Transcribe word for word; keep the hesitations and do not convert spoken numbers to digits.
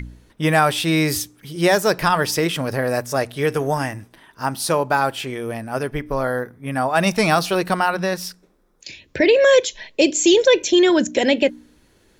You know, she's he has a conversation with her that's like, you're the one. I'm so about you. And other people are, you know, anything else really come out of this? Pretty much. It seems like Tina was going to get